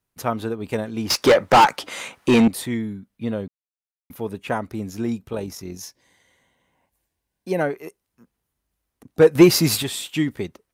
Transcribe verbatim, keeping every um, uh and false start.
time so that we can at least get back into, you know, for the Champions League places. You know, it, but this is just stupid.